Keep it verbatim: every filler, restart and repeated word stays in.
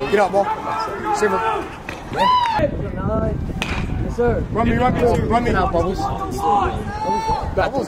Get out, ball. Saver. Yes, sir. Run me, run me, run me. Get out, Bubbles. Bubbles.